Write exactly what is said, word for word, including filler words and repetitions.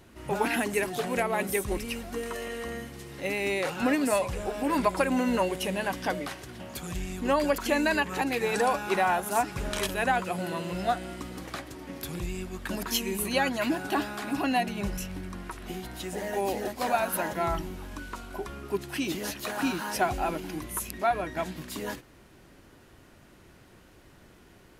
ubu ntangira kubura abanjye gutyo eh muri no urumva ko ari muri mirongo icyenda na kabiri mirongo icyenda na kane rero iraza izara agahuma munwa mu Kiliziya Nyamata niho narindi ubwo ubwo bazaga kutwica kwica abatutsi babagamo